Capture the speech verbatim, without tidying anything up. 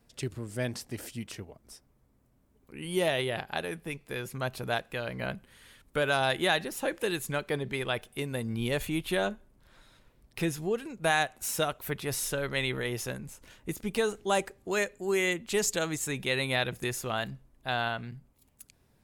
to prevent the future ones. Yeah, yeah. I don't think there's much of that going on. But uh, yeah, I just hope that it's not going to be like in the near future. Because wouldn't that suck for just so many reasons? It's because like we're, we're just obviously getting out of this one. Um,